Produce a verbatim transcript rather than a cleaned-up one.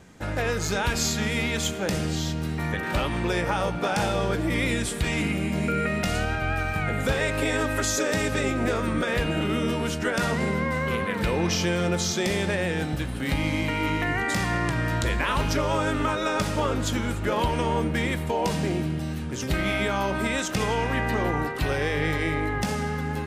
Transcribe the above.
As I see his face, then humbly I'll bow at his feet and thank him for saving a man who was drowning in an ocean of sin and defeat. And I'll join my loved ones who've gone on before me as we all his glory proclaim.